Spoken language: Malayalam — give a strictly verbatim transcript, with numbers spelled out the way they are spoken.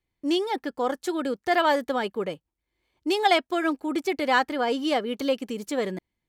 നിങ്ങക്ക് കുറച്ചുകൂടി ഉത്തരവാദിത്തം ആയിക്കൂടെ ? നിങ്ങൾ എപ്പോഴും കുടിച്ചിട്ട് രാത്രി വൈകിയാ വീട്ടിലേക്ക് തിരിച്ചു വരുന്നെ.